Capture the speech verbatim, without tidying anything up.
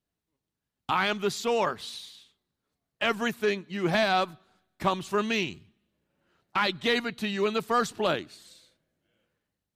I am the source. Everything you have comes from me. I gave it to you in the first place.